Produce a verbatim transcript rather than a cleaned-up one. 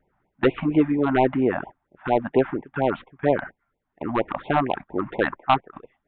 They can give you an idea of how the different guitars compare and what they'll sound like when played properly.